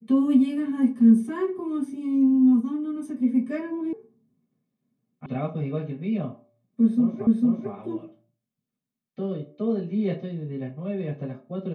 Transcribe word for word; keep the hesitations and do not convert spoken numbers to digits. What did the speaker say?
¿Tú llegas a descansar como si los dos no nos sacrificáramos? ¿Tu trabajo es igual que el mío? Por Por fa- por supuesto. favor. Todo, todo el día estoy desde las nueve hasta las cuatro